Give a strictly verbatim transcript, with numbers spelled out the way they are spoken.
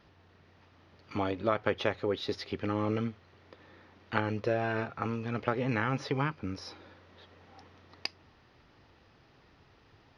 my LiPo checker, which is to keep an eye on them, and uh, I'm going to plug it in now and see what happens.